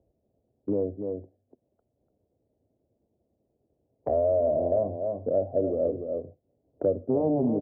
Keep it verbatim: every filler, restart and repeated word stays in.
نعم نعم. آه آه سؤال حلو أوي أوي. كرتون